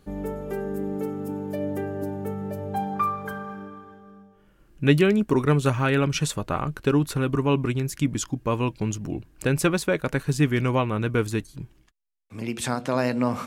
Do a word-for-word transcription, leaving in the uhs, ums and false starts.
Nedělní program zahájila mše svatá, kterou celebroval brněnský biskup Pavel Konzbul. Ten se ve své katechezi věnoval na nebevzetí. Milí přátelé, jedno